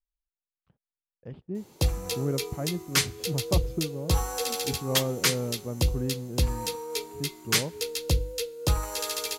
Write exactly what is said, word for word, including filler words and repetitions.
Echt nicht? Junge, das Peinlichste, was ich mal hatte, war, ich war äh, beim Kollegen in Kirchdorf.